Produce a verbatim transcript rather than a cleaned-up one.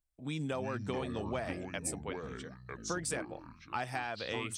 we know are going away at some point in the future. For example, I have a